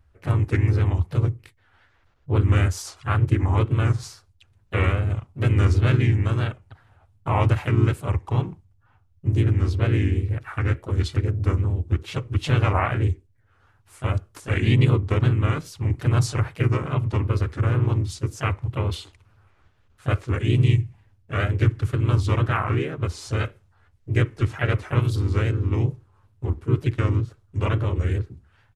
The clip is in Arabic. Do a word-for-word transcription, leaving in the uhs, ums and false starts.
accounting زي ما قلت لك، والماس عندي مواد ماس. آه بالنسبة لي إن أنا أقعد أحل في أرقام، دي بالنسبة لي حاجة كويسة جدا وبتشغل عقلي. فتلاقيني قدام الماس ممكن أسرح كده أفضل بذاكرها لمدة ست ساعات متواصل. فتلاقيني آه، جبت في الماس درجة عالية، بس آه، جبت في حاجات حفظ زي اللو والبروتيكال درجة قليلة.